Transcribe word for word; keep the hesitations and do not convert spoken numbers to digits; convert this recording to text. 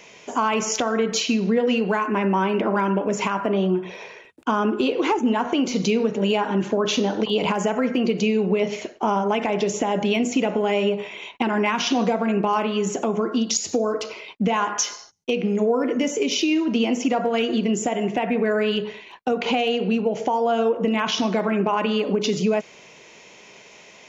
I started to really wrap my mind around what was happening. Um, it has nothing to do with Leah, unfortunately. It has everything to do with, uh, like I just said, the N C double A and our national governing bodies over each sport that ignored this issue. The N C double A even said in February, okay, we will follow the national governing body, which is U S